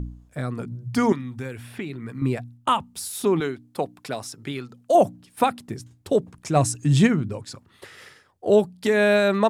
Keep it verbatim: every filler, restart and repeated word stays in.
En dunderfilm med absolut toppklassbild och faktiskt toppklassljud också. Och eh, man